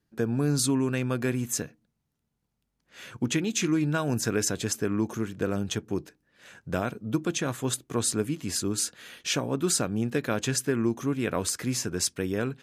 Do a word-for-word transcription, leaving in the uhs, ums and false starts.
pe mânzul unei măgărițe. Ucenicii lui n-au înțeles aceste lucruri de la început, dar după ce a fost proslăvit Iisus, și-au adus aminte că aceste lucruri erau scrise despre el